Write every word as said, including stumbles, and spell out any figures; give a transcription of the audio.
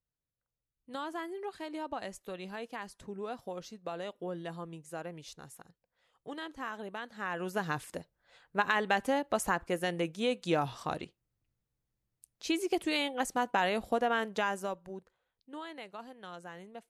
نازنین رو خیلی‌ها با استوری هایی که از طلوع خورشید بالای قله ها میگذاره میشناسن. اونم تقریباً هر روز هفته و البته با سبک زندگی گیاهخواری. چیزی که توی این قسمت برای خود من جذاب بود، نوع نگاه نازنین به